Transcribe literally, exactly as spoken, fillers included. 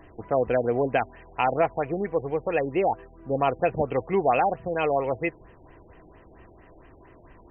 Gustavo traer de vuelta a Rafa Yumi, por supuesto la idea de marcharse a otro club, al Arsenal o algo así,